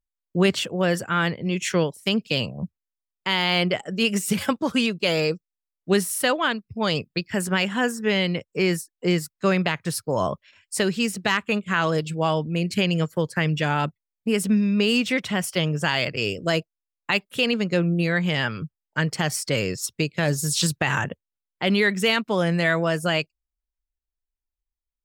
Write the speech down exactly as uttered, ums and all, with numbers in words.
which was on neutral thinking. And the example you gave was so on point because my husband is is going back to school. So he's back in college while maintaining a full-time job. He has major test anxiety. Like, I can't even go near him on test days because it's just bad. And your example in there was like,